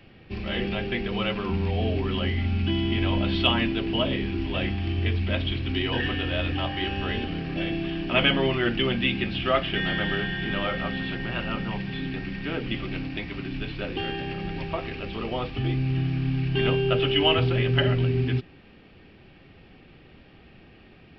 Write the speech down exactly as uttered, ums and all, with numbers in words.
right? And I think that whatever role we're like, you know, assigned to play is like, it's best just to be open to that and not be afraid of it, right? And I remember when we were doing deconstruction, I remember, you know, I, I was just like, man, I don't know if this is going to be good. People are going to think of it as this, that, the other thing. I was like, well, fuck it, that's what it wants to be. You know, that's what you want to say, apparently. It's